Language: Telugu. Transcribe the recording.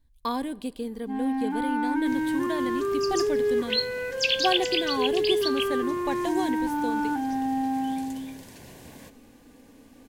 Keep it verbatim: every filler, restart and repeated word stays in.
ఆరోగ్య కేంద్రంలో ఎవరైనా నన్ను చూడాలని తిప్పలు పడుతున్నాను. వాళ్ళకి నా ఆరోగ్య సమస్యలను పట్టవు అనిపిస్తోంది.